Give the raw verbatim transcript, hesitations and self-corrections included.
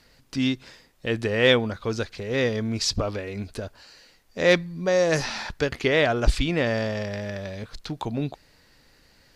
ed è una cosa che mi spaventa. E beh, perché alla fine tu comunque